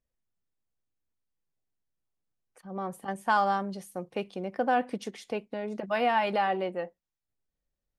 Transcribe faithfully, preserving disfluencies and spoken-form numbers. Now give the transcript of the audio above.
Tamam, sen sağlamcısın. Peki ne kadar küçük, şu teknoloji de bayağı ilerledi.